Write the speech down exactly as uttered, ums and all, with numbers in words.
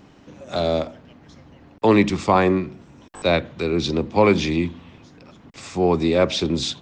uh, only to find that there is an apology for the absence